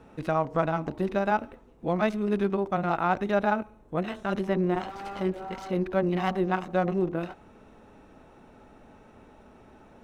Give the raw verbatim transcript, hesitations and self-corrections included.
Kita pada ketika orang itu itu pada hati kita, orang tadi sana sentuhan hati nak dan muda.